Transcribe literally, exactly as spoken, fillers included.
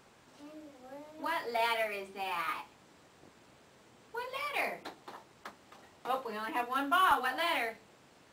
What letter is that? What letter? Oh, we only have one ball. What letter?